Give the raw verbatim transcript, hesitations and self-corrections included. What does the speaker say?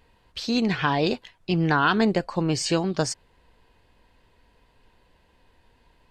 Pien Hai im Namen der Kommission das